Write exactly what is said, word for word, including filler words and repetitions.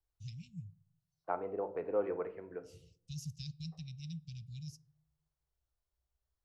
También tenemos petróleo, por ejemplo. Entonces te das cuenta que tienen para poder...